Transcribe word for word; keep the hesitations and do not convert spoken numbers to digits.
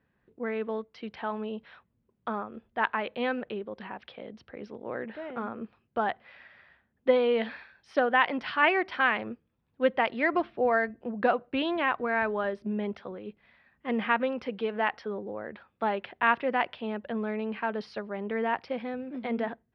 were able to tell me um, that I am able to have kids, praise the Lord. Good. Um, but they, so that entire time, with that year before, go, being at where I was mentally and having to give that to the Lord, like after that camp and learning how to surrender that to him mm-hmm. and to